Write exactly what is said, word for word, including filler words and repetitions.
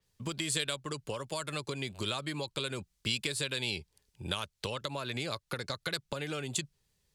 కలుపు తీసేటప్పుడు పొరపాటున కొన్ని గులాబీ మొక్కలను పీకేసాడని నా తోటమాలిని అక్కడికక్కడే పనిలోంచి